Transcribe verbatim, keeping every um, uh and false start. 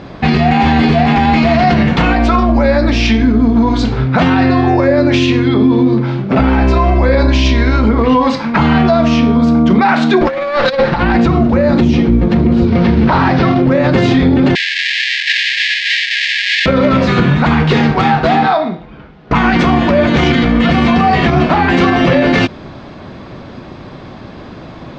I don't wear the shoes, I don't wear the shoes, I don't wear the shoes, I love shoes to match the world. I don't wear the shoes, I don't wear the shoes, I can't wear them. I don't wear the shoes, I don't wear the shoes.